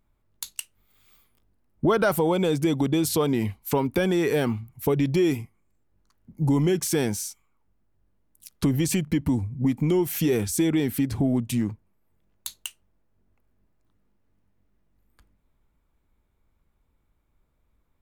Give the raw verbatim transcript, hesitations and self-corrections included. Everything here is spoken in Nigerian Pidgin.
Weather for Wednesday go dey sunny from ten a m for the day go make sense to visit people with no fear say rain fit hold you.